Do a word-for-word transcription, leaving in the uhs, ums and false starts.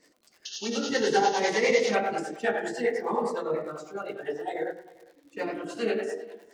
We looked at Isaiah chapter, chapter six, I almost felt like in Australia, but Isaiah chapter six.